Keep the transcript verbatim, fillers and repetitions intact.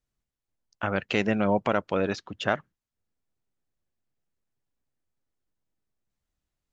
A ver qué hay de nuevo para poder escuchar.